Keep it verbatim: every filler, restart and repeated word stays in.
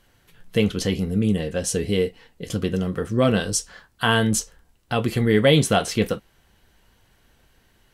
things we're taking the mean over. So here it'll be the number of runners, and uh, we can rearrange that to give that